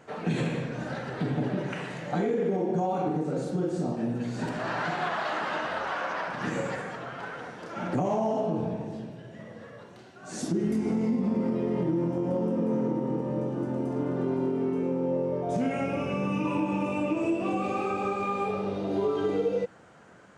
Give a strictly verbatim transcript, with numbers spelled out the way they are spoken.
I had to go God because I split something. God, speak your word to